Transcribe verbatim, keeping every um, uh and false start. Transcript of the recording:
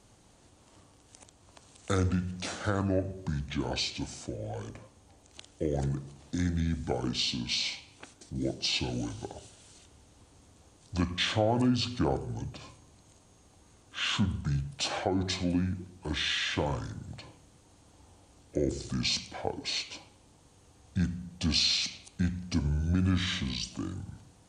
And it cannot be justified on any basis whatsoever. The Chinese government should be totally ashamed of this post. It, dis- it diminishes them